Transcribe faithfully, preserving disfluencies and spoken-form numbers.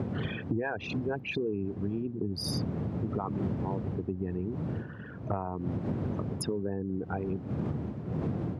Yeah, she's actually, Reed is who got me involved at the beginning. Um, up until then, I